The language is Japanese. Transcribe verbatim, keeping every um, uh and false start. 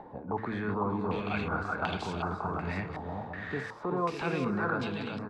ろくじゅうど以上あります、アルコールですからね。でそれを樽に寝かせて